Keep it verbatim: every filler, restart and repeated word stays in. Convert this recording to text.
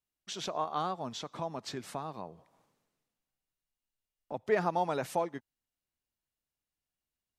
Moses og Aaron så kommer til farao og beder ham om at lade folket